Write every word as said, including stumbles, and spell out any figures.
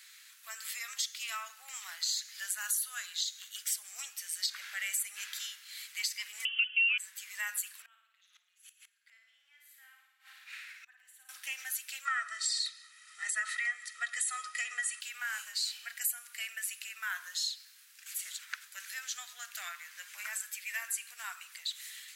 quando vemos que algumas das ações, e que são muitas as que aparecem aqui, deste gabinete das atividades económicas no município de Caminha, são marcação de queimas e queimadas. Mais à frente, marcação de queimas e queimadas. Marcação de queimas e queimadas. Quer dizer, quando vemos num relatório de apoio às atividades económicas